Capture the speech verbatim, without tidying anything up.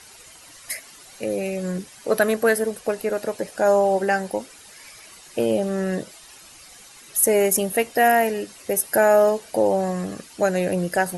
eh, o también puede ser cualquier otro pescado blanco. Eh, se desinfecta el pescado con, bueno, en mi caso,